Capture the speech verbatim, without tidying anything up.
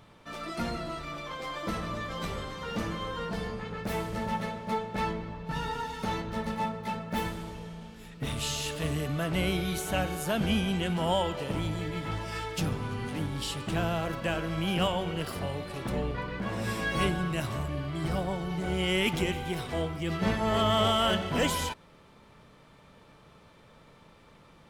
عشق من ای سرزمین مادری، جان شکر در میان خاک تو، ای نهان میان گریه های من. عشق